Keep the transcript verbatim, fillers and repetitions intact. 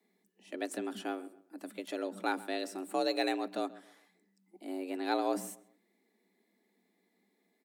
שבעצם עכשיו התפקיד שלו הוחלף, והריסון פורד יגלם אותו. גנרל רוס